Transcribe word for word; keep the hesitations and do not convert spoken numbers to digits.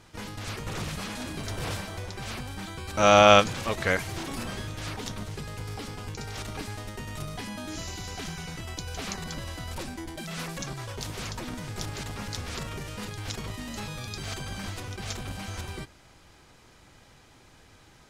Uh, okay.